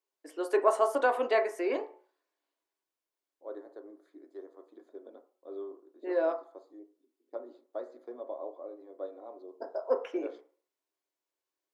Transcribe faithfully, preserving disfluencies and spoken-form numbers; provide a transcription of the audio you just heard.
Ist lustig, was hast du da von der gesehen? Oh, die hat ja viele, die hat ja voll viele Filme, ne? Also, ich, ja. fast die, ich, kann, ich weiß die Filme aber auch alle nicht mehr bei Namen so. Okay.